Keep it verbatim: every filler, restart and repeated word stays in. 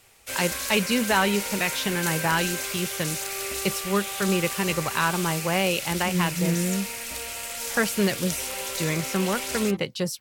I, I do value connection and I value peace, and it's worked for me to kind of go out of my way. And I had mm-hmm. this person that was doing some work for me that just